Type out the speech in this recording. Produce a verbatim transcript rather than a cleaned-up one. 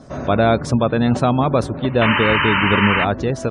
Pada kesempatan yang sama, Basuki dan P L T Gubernur Aceh